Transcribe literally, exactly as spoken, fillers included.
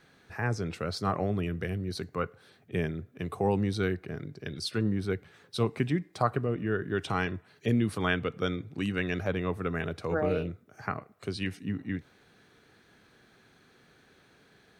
has interest not only in band music, but in, in choral music and in string music. So could you talk about your, your time in Newfoundland, but then leaving and heading over to Manitoba right. and how, because you've, you, you,